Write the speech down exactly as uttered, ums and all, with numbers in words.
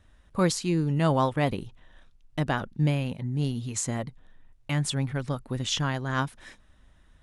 "Course you know already. About May and me," he said, answering her look with a shy laugh.